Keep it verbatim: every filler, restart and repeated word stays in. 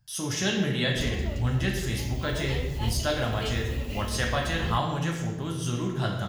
Social मिडियाचेर म्हणजेच फेसबुकाचेर, इंस्टाग्रामाचेर, वॉट्सॅपाचेर हांव म्हजे फोटोज जरूर घालतां.